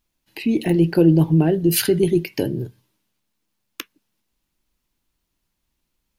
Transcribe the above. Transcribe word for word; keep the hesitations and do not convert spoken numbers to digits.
Puis à l'École normale de Fredericton.